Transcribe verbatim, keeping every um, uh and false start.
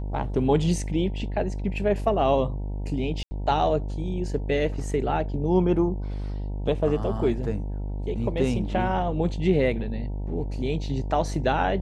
Ah, tem um monte de script, cada script vai falar, ó, cliente tal aqui, o C P F, sei lá, que número, vai fazer ah, tal coisa. Tem. E aí começa Entendi. a entrar um monte de regra, né? O cliente de tal cidade